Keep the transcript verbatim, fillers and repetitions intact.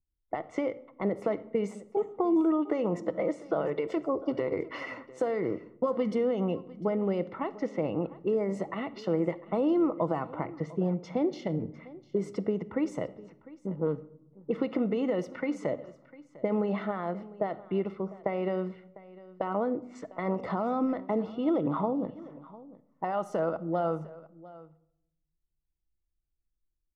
That's it. And it's like these simple little things, but they're so difficult to do. So what we're doing when we're practicing is actually the aim of our practice, the intention is to be the precepts. Mm-hmm. If we can be those precepts, then we have that beautiful state of balance and calm and healing, wholeness. I also love